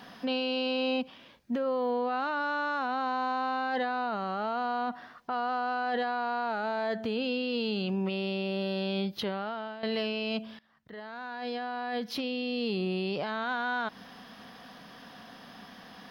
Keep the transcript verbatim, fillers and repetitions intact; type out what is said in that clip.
ने दुआरा आरती में चले राया छी आ